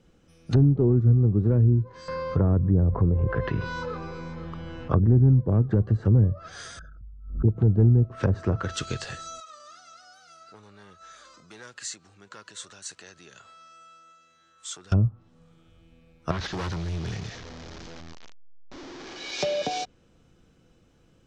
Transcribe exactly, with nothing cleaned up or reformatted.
दिन तो उलझन में गुजरा ही, रात भी आंखों में ही कटी। अगले दिन पार्क जाते समय वो अपने दिल में एक फैसला कर चुके थे। उन्होंने बिना किसी भूमिका के सुधा से कह दिया, सुधा, आज के बाद हम नहीं मिलेंगे।